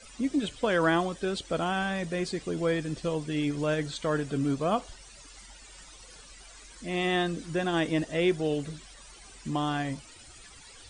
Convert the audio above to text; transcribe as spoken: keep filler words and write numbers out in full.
You can just play around with this, but I basically waited until the legs started to move up, and then I enabled my